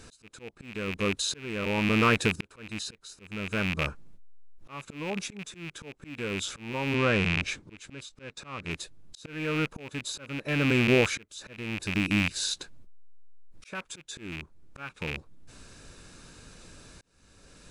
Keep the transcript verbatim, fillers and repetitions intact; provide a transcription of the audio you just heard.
the torpedo boat Sirio on the night of the twenty-sixth of November. After launching two torpedoes from long range, which missed their target, Sirio reported seven enemy warships heading to the east. Chapter two. Battle.